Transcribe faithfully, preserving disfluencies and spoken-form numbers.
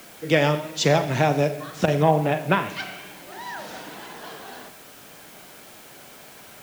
gown. She happened to have that thing on that night.